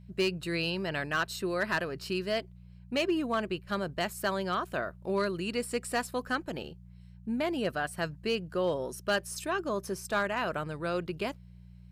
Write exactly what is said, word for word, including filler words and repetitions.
big dream and are not sure how to achieve it? Maybe you want to become a best-selling author or lead a successful company. Many of us have big goals but struggle to start out on the road to get them.